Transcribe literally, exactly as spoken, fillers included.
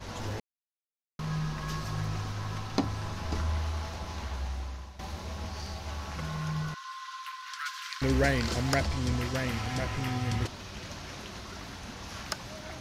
The rain. I'm rapping in the rain. I'm rapping in the